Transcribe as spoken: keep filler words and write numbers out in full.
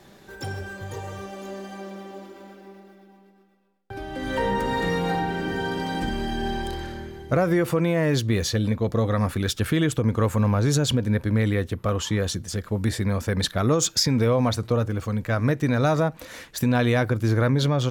Ραδιοφωνία ες μπι ες, ελληνικό πρόγραμμα φίλες και φίλοι, στο μικρόφωνο μαζί σας με την επιμέλεια και παρουσίαση της εκπομπής είναι ο Θέμης Καλός. Συνδεόμαστε τώρα τηλεφωνικά με την Ελλάδα. Στην άλλη άκρη της γραμμής μας